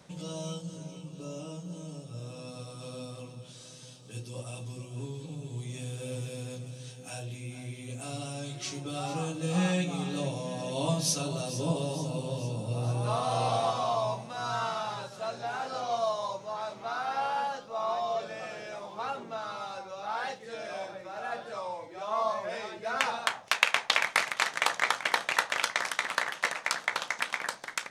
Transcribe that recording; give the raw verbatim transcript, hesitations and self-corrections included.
غنبر به دو ابروی علی اکبر لیلا صلوات